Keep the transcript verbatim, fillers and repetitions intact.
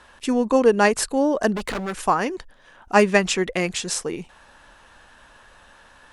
You will go to night school and become refined? I ventured anxiously.